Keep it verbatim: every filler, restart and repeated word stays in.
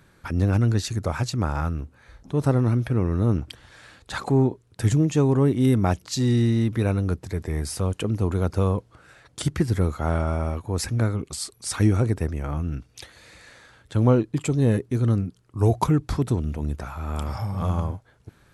반영하는 것이기도 하지만 또 다른 한편으로는 자꾸 대중적으로 이 맛집이라는 것들에 대해서 좀 더 우리가 더 깊이 들어가고 생각을 사유하게 되면 정말 일종의 이거는 로컬 푸드 운동이다. 아. 어,